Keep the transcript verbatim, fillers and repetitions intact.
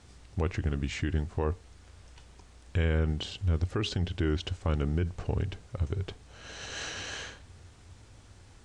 what you're going to be shooting for. And now the first thing to do is to find a midpoint of it.